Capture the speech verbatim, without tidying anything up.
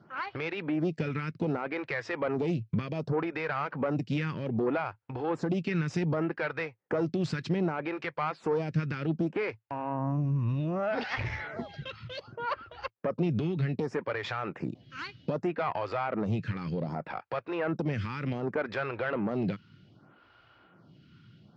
मेरी बीवी कल रात को नागिन कैसे बन गई? बाबा थोड़ी देर आंख बंद किया और बोला, भोसड़ी के नसें बंद कर दे, कल तू सच में नागिन के पास सोया था दारू पी के। पत्नी दो घंटे से परेशान थी, पति का औजार नहीं खड़ा हो रहा था। पत्नी अंत में हार मानकर जन गण मन गा